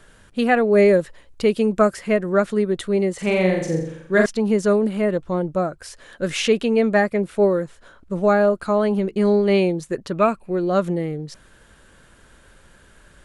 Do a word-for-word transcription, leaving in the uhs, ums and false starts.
He had a way of taking Buck's head roughly between his hands and resting his own head upon Buck's, of shaking him back and forth, the while calling him ill names that to Buck were love names.